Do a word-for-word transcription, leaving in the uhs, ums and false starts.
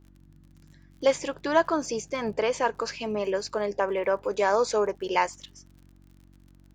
La estructura consiste en tres arcos gemelos con el tablero apoyado sobre pilastras.